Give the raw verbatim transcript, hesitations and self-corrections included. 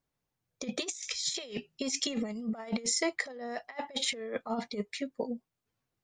The disc shape is given by the circular aperture of the pupil.